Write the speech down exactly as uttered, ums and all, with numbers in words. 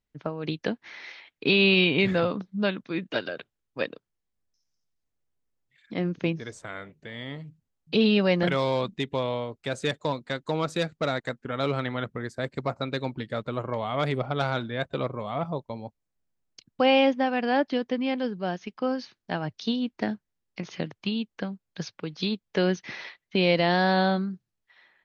favorito y, y no, no lo pude instalar. Bueno, en fin. Interesante. Y bueno, Pero, tipo, ¿qué hacías con, qué- cómo hacías para capturar a los animales? Porque sabes que es bastante complicado. ¿Te los robabas? ¿Ibas a las aldeas, te los robabas o cómo? pues la verdad yo tenía los básicos, la vaquita, el cerdito, los pollitos, si era.